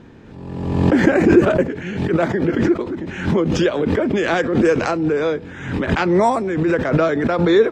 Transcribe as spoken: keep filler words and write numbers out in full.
Cái đang được lúc một triệu một cân thì ai có tiền ăn rồi ơi. Mẹ ăn ngon thì bây giờ cả đời người ta bế